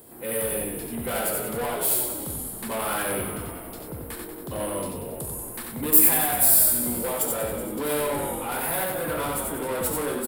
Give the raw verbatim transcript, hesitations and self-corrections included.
and you guys can watch my um, mishaps, you can watch what I do well. I have been an entrepreneur. I just want to